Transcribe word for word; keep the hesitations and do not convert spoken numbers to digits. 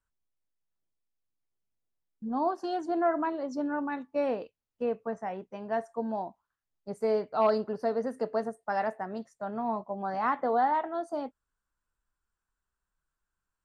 No, sí, es bien normal, es bien normal que, que pues ahí tengas como ese, o incluso hay veces que puedes pagar hasta mixto, ¿no? Como de, ah, te voy a dar, no sé,